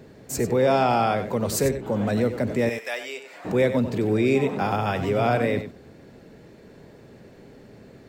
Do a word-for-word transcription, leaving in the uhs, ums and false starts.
se pueda conocer con mayor cantidad de detalle, pueda contribuir a llevar... Eh,